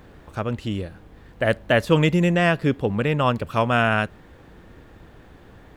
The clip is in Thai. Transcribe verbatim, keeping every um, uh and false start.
ครับบางทีอ่ะแต่แต่ช่วงนี้ที่แน่ๆคือผมไม่ได้นอนกับเขามา